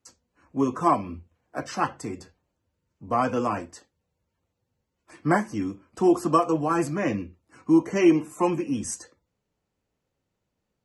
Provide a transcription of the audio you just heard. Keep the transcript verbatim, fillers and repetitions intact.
will come attracted by the light. Matthew talks about the wise men who came from the east.